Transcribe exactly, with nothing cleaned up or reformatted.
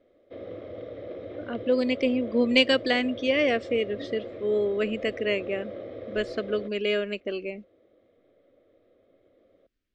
आप लोगों ने कहीं घूमने का प्लान किया या फिर सिर्फ वो वहीं तक रह गया? बस सब लोग मिले और निकल गए?